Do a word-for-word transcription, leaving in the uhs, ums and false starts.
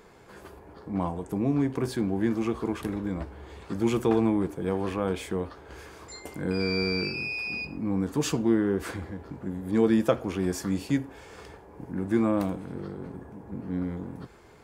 мало. Тому ми і працюємо, бо він дуже хороша людина і дуже талановита. Я вважаю, що е, ну, не то, щоб в нього і так вже є свій хід. Людина е,